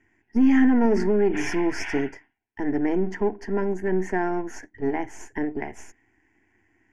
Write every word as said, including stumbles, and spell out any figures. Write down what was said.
The animals were exhausted, and the men talked amongst themselves less and less.